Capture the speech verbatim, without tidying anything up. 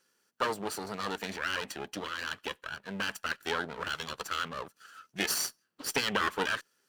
bells, whistles, and other things you're adding to it. Do I not get that? And that's back to the argument we're having all the time of this standoff with